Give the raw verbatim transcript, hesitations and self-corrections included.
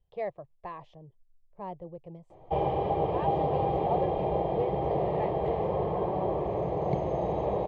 care for fashion," cried the Wiccamus. "Fashion means other people's whims and fancies."